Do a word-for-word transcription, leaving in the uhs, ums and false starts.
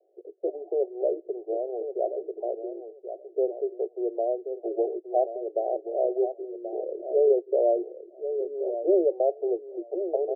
So we have light and groundwork. I think it might be beneficial to remind people what we're talking about uh, with the uh, Yo-Yo Cell. It's really a muscle of components.